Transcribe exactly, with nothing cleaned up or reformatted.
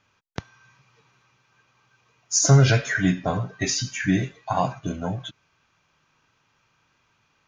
Saint-Jacques-les-Pins est situé à de Nantes.